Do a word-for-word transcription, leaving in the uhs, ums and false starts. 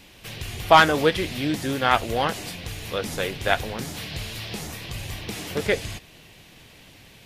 Find a widget you do not want. Let's say that one. Click it.